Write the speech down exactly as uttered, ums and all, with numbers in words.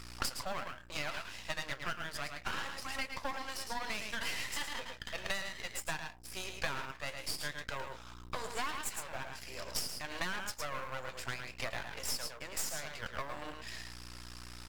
what's the corn? You know? And then your partner's like, ah, I planted corn this morning. And then it's that feedback that you start to go, oh, that's how that feels. And that's where we're really trying to get at, is so inside your own